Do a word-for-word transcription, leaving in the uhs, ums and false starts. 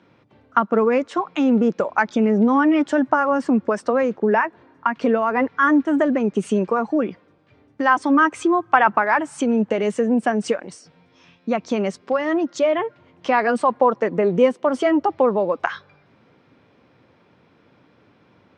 Aprovecho e invito a quienes no han hecho el pago de su impuesto vehicular a que lo hagan antes del veinticinco de julio, plazo máximo para pagar sin intereses ni sanciones, y a quienes puedan y quieran que hagan su aporte del diez por ciento por Bogotá.